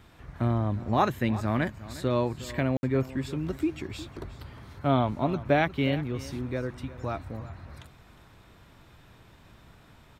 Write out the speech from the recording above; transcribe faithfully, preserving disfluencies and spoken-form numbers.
Um, a lot of things on it, so just kind of want to go through some of the features. Um, on the back end, you'll see we got our teak platform.